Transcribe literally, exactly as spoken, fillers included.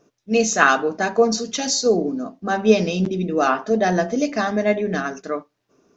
Ne sabota con successo uno, ma viene individuato dalla telecamera di un altro.